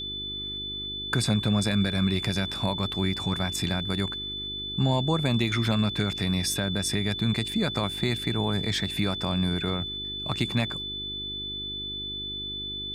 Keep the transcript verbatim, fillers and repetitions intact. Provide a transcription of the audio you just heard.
Köszöntöm az Emberemlékezet hallgatóit, Horváth Szilárd vagyok. Ma a Borvendék Zsuzsanna történésszel beszélgetünk egy fiatal férfiról és egy fiatal nőről, akiknek